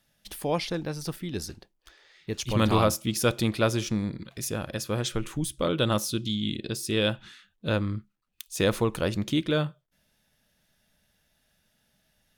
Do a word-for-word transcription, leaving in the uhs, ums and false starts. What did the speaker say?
nicht vorstellen, dass es so viele sind. Jetzt spontan. Ich meine, du hast, wie gesagt, den klassischen, ist ja S V Hirschfeld Fußball, dann hast du die sehr, ähm, sehr erfolgreichen Kegler.